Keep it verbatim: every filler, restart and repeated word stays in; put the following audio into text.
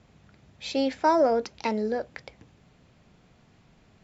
She followed and looked.